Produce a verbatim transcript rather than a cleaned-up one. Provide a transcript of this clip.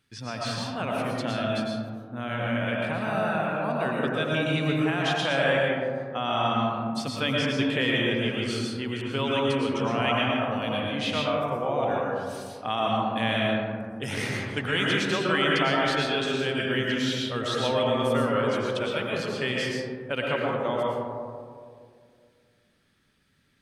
And I saw that a few times. And I, I kind of wondered, but then he, he would hashtag um, some things indicating that he was he was building to a drying out point, and he shut off the water. Um, and the greens are still green. Tiger said yesterday the greens are, are slower than the fairways, which I think was the case at a couple of golf